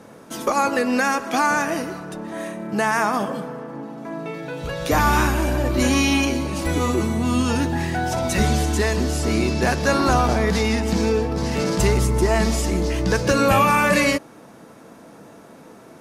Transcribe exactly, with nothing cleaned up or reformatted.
falling apart now. God is good, so taste and see that the Lord is good. Taste and see that the Lord is